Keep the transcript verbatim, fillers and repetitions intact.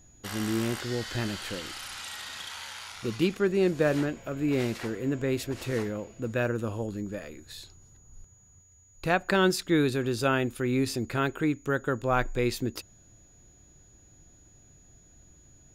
and the anchor will penetrate. The deeper the embedment of the anchor in the base material, the better the holding values. Tapcon screws are designed for use in concrete, brick, or block base material.